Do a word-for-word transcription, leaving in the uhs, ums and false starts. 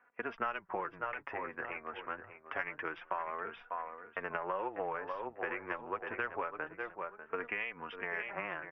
It is not important, continued the Englishman, turning to his followers, and in a low voice bidding them look to their weapons, for the game was near at hand.